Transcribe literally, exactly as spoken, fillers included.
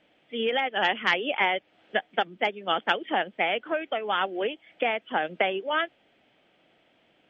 呢就係喺誒林鄭月娥首場社區對話會嘅場地灣。